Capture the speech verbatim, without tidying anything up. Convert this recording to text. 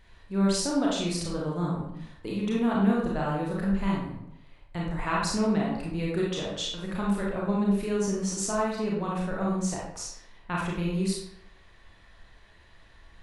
You are so much used to live alone that you do not know the value of a companion, and perhaps no man can be a good judge of the comfort a woman feels in the society of one of her own sex, after being used